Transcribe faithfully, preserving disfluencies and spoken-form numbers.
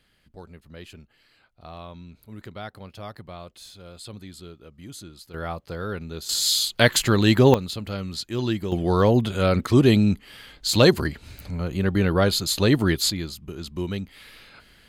important information. Um, when we come back, I want to talk about uh, some of these uh, abuses that are out there in this extra legal and sometimes illegal world, uh, including slavery. Uh, you know, being a rise to slavery at sea is, is booming.